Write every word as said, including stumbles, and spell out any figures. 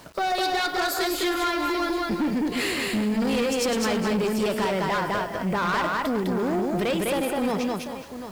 Păi dacă sunt cel mai bun. Nu ești cel mai bun de fiecare dată, dar tu nu vrei să recunoști.